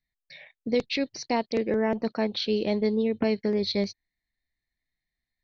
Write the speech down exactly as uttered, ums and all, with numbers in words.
Their troops scattered around the country and the nearby villages.